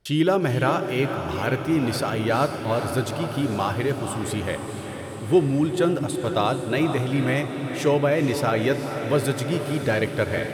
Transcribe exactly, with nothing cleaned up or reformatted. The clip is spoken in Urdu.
شیلا مہرا ایک بھارتی نسائیات اور زچگی کی ماہر خصوصی ہے۔ وہ مول چند اسپتال، نئی دہلی میں شعبۂ نسائیات و زچگی کی ڈائریکٹر ہے۔